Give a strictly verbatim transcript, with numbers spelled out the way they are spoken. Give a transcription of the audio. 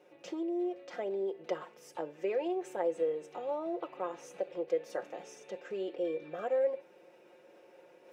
teeny tiny dots of varying sizes all across the painted surface to create a modern